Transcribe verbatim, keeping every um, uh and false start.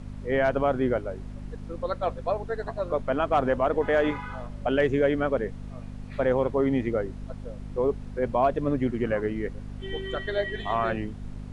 ਇਹ ਐਤਵਾਰ ਦੀ ਗੱਲ ਆ ਜੀ। ਪਹਿਲਾਂ ਘਰ ਦੇ ਬਾਹਰ ਕੁੱਟਿਆ? ਪਹਿਲਾਂ ਘਰ ਦੇ ਬਾਹਰ ਕੁੱਟਿਆ ਜੀ, ਇਕੱਲਾ ਹੀ ਸੀਗਾ ਜੀ ਮੈਂ ਘਰੇ, ਘਰੇ ਹੋਰ ਕੋਈ ਨਹੀਂ ਸੀਗਾ ਜੀ। ਅੱਛਾ, ਤੇ ਬਾਅਦ ਚ ਮੈਨੂੰ ਜੀਟੂ ਚ ਲੈ ਗਈ ਇਹ ਚੱਕ ਕੇ ਲੈ ਗਈ? ਹਾਂ ਜੀ।